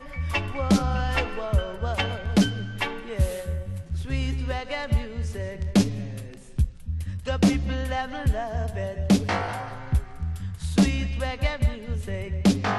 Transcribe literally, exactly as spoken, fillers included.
Whoa, whoa, whoa, yeah. Sweet reggae music, yes. The people them love it. Sweet reggae music.